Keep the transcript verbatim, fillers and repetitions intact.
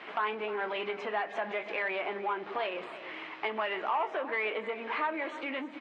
finding related to that subject area in one place. And what is also great is if you have your students